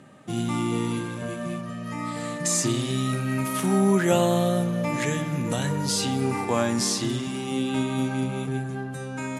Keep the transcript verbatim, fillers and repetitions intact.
幸福让人满心欢喜。